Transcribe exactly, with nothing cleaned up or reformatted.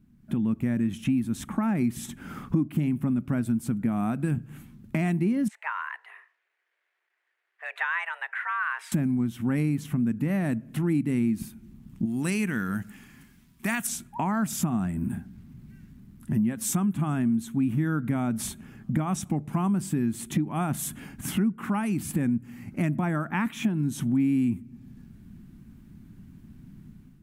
to look at is Jesus Christ, who came from the presence of God and is God, who died on the cross and was raised from the dead three days later. That's our sign. And yet sometimes we hear God's gospel promises to us through Christ, and, and by our actions we